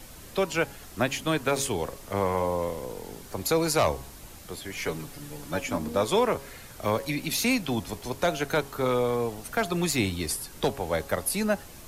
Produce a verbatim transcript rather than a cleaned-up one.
Тот же «Ночной дозор». Там целый зал посвящен «Ночному дозору». И, и все идут, вот, вот так же, как в каждом музее есть топовая картина.